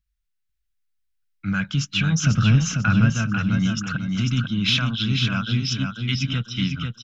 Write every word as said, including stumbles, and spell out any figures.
Ma question s'adresse à Madame la ministre déléguée chargée de la réussite éducative.